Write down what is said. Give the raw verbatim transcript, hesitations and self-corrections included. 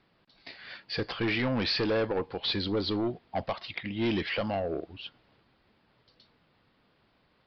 Cette région est célèbre pour ses oiseaux, en particulier les flamants roses.